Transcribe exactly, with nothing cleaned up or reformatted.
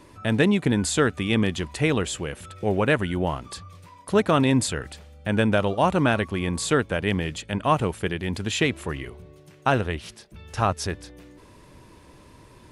And then you can insert the image of Taylor Swift or whatever you want. Click on Insert, and then that'll automatically insert that image and auto-fit it into the shape for you. Allricht, Tazit.